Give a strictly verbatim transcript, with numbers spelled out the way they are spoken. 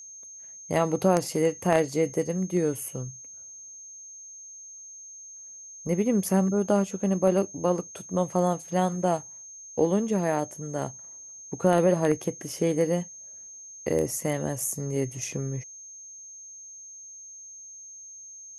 Yani bu tarz şeyleri tercih ederim diyorsun. Ne bileyim sen böyle daha çok hani balık, balık tutma falan filan da olunca hayatında bu kadar böyle hareketli şeyleri e, sevmezsin diye düşünmüş.